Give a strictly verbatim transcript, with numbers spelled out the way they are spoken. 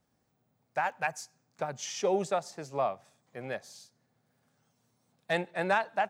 That, that's, God shows us his love in this. And, and that, that